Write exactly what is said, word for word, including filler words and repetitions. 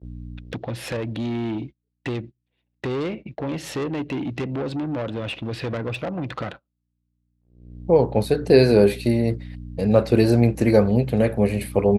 tu consegue ter, ter e conhecer, né, e ter, e ter boas memórias. Eu acho que você vai gostar muito, cara. Pô, com certeza, eu acho que a natureza me intriga muito, né? Como a gente falou